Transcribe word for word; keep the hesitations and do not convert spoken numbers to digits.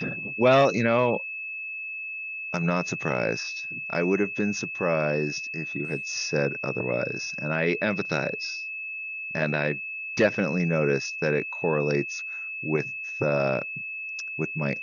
Well, you know, I'm not surprised. I would have been surprised if you had said otherwise. And I empathize. And I definitely noticed that it correlates with uh, with my